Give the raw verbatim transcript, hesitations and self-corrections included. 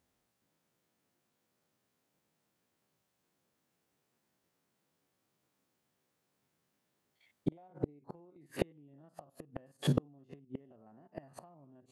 यार देखो, इसके लिए ना सबसे बेस्ट तो मुझे ये लगा ना, ऐसा होना